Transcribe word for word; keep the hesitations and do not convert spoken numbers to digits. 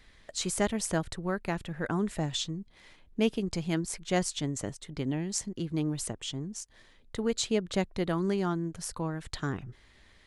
She set herself to work after her own fashion, making to him suggestions as to dinners and evening receptions, to which he objected only on the score of time.